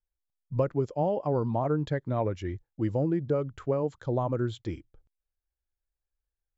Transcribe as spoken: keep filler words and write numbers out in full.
But with all our modern technology, we've only dug twelve kilometers deep.